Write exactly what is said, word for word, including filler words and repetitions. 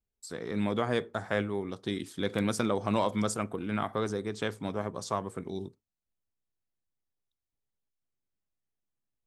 الموضوع هيبقى حلو ولطيف، لكن مثلا لو هنقف مثلا كلنا او حاجه زي كده، شايف الموضوع هيبقى صعب في الاوضه.